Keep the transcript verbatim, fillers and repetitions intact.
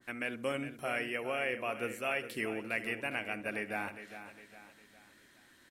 ملبورن په یوه عبادتځای کې اورلګیدنه غندلې ده.